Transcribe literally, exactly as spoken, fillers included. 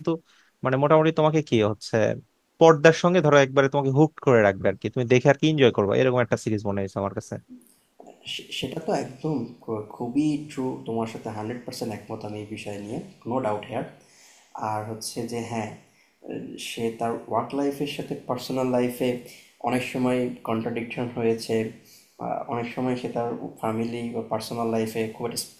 কিন্তু মানে মোটামুটি তোমাকে কি হচ্ছে পর্দার সঙ্গে ধরো একবারে তোমাকে হুক করে রাখবে আর কি, তুমি দেখে আর কি এনজয় করবে, এরকম একটা সিরিজ মনে হয়েছে আমার কাছে। সে- সেটা তো একদম খু- খুবই ট্রু, তোমার সাথে হান্ড্রেড পার্সেন্ট একমত আমি এই বিষয় নিয়ে, নো ডাউট হেয়ার। আর হচ্ছে যে হ্যাঁ, সে তার ওয়ার্ক লাইফের সাথে পার্সোনাল লাইফে অনেক সময় কন্ট্রাডিকশন হয়েছে, আহ, অনেক সময় সে তার ফ্যামিলি বা পার্সোনাল লাইফে খুব একটা